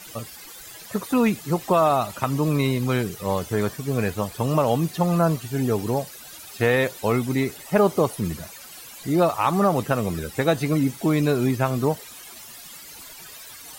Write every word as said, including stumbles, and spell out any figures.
어, 특수 효과 감독님을 어, 저희가 초빙을 해서 정말 엄청난 기술력으로 제 얼굴이 새로 떴습니다. 이거 아무나 못하는 겁니다. 제가 지금 입고 있는 의상도